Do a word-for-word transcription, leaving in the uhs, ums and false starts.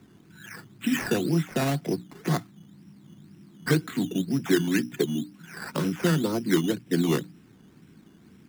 Tisa wasa kota petrol kugu generator mu ansa na ade onya kenwa